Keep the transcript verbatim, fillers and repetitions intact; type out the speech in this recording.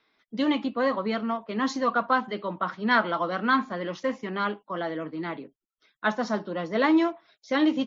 de un equipo de gobierno que no ha sido capaz de compaginar la gobernanza de lo excepcional con la del ordinario. A estas alturas del año se han licitado